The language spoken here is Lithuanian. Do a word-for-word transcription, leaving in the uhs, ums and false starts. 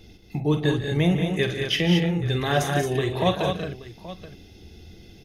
būtent Ming ir Čing dinastijų laikotarpiu